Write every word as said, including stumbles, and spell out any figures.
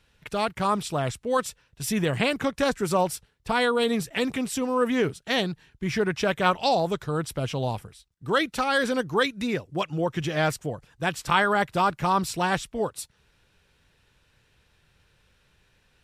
dot com slash sports to see their hand-cooked test results, tire ratings, and consumer reviews. And be sure to check out all the current special offers. Great tires and a great deal. What more could you ask for? That's tire rack dot com slash sports.